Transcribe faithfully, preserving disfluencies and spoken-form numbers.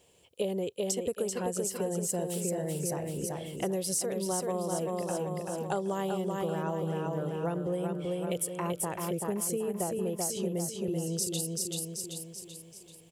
And it, and typically it, causes feelings of fear and anxiety. anxiety. And there's a certain there's level, a certain like, level like um, a lion, a lion growling, growling or rumbling. rumbling. It's at it's that at frequency that, that makes human beings just